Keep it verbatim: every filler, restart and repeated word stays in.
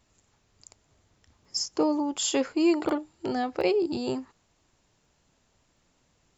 сто лучших игр на ви